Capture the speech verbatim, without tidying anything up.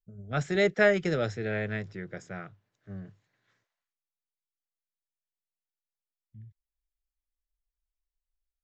うん、忘れたいけど忘れられないというかさ、うん。うん。